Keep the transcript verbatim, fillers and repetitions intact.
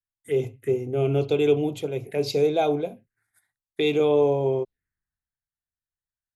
Este, no no tolero mucho la distancia del aula, pero